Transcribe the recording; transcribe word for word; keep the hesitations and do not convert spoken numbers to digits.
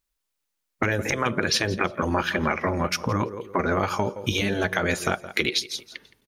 Por encima presenta plumaje marrón oscuro y por debajo y en la cabeza gris.